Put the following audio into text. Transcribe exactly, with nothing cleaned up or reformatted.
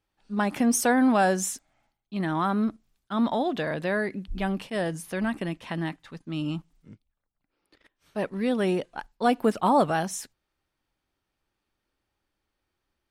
my concern was, you know, I'm I'm older. They're young kids. They're not going to connect with me. But really, like with all of us,